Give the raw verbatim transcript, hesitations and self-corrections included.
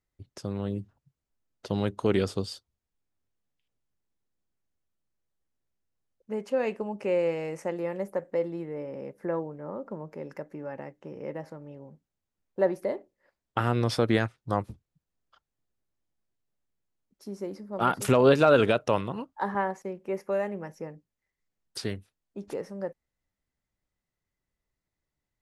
Son muy, son muy curiosos. De hecho, ahí como que salió en esta peli de Flow, ¿no? Como que el capibara que era su amigo. ¿La viste? Ah, no sabía, no. Sí, se hizo Ah, famoso Flow es por... la del gato, ¿no? Ajá, sí, que fue de animación. Sí. Y que es un gato.